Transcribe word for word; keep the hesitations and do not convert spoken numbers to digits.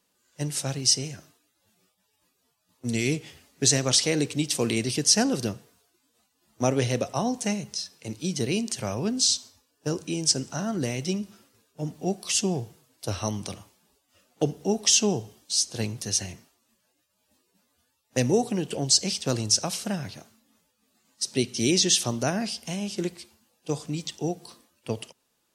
en farizeeën. Nee, we zijn waarschijnlijk niet volledig hetzelfde. Maar we hebben altijd, en iedereen trouwens, wel eens een aanleiding om ook zo te handelen. Om ook zo streng te zijn. Wij mogen het ons echt wel eens afvragen. Spreekt Jezus vandaag eigenlijk toch niet ook tot ons?